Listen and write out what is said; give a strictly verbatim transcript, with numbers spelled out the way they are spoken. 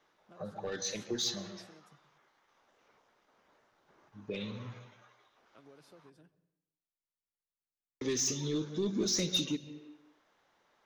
Concordo cem por cento. Bem... Agora é sua vez, né? Ver se em YouTube eu senti que